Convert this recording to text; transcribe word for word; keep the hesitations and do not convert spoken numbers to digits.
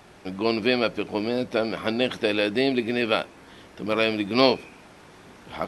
גונבים, הפרחומים, אתה מחנך את הילדים לגניבה. אתה אומר להם לגנוב.